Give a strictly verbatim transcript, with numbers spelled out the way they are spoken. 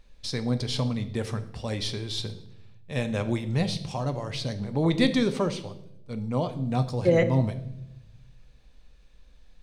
They went to so many different places, and, and uh, we missed part of our segment. But we did do the first one, the knucklehead moment.